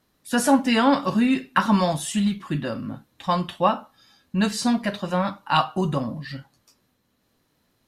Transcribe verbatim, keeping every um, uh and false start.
soixante et un rue Armand Sully Prud'homme, trente-trois, neuf cent quatre-vingts à Audange